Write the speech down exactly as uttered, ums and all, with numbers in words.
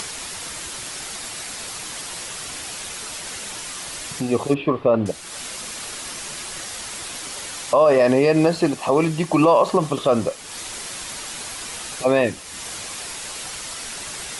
يخشوا الخندق. اه يعني هي الناس اللي اتحولت دي كلها اصلا في الخندق. تمام.